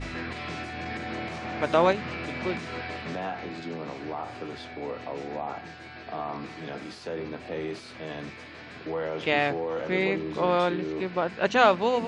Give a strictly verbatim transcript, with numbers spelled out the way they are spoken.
बताओ भाई बिल्कुल। Matt is doing a lot for the sport, a lot. Um, you know, he's setting the pace, and whereas before everybody was into... के बाद अच्छा वो